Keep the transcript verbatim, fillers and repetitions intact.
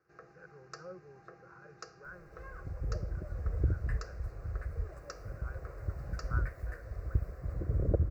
Several nobles of the house rang for